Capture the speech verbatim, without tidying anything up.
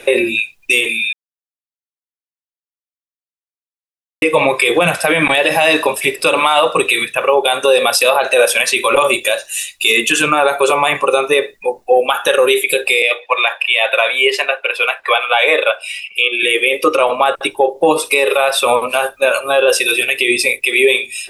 del, del como que, bueno, está bien, me voy a alejar del conflicto armado porque me está provocando demasiadas alteraciones psicológicas, que de hecho es una de las cosas más importantes o, o más terroríficas que por las que atraviesan las personas que van a la guerra. El evento traumático posguerra son una, una de las situaciones que viven, que viven